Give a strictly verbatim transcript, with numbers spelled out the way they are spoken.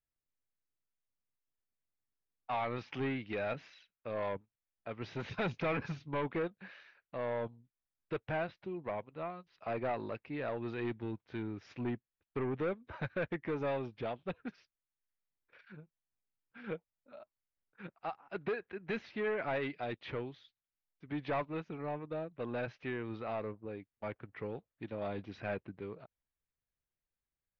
Honestly, yes. Um, ever since I started smoking, um, the past two Ramadans, I got lucky. I was able to sleep through them because I was jobless. Uh, th th this year, I I chose to be jobless in Ramadan, but last year it was out of like my control. You know, I just had to do it.